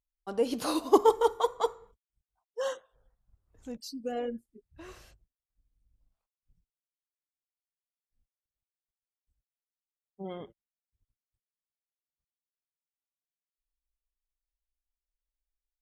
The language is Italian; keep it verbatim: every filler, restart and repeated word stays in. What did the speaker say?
dei po se ci pensi. Mm.